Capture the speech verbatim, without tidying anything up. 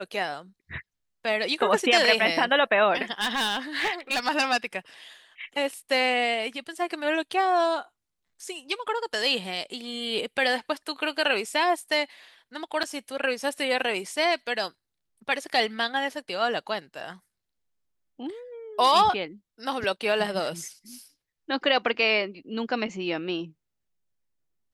bloqueado. Pero yo creo Como que sí te siempre, dije. pensando lo peor. Ajá, la más dramática. Este, yo pensaba que me había bloqueado. Sí, yo me acuerdo que te dije, y, pero después tú creo que revisaste. No me acuerdo si tú revisaste o yo revisé, pero parece que el man ha desactivado la cuenta. Mm, O infiel. nos bloqueó las dos. No creo porque nunca me siguió a mí.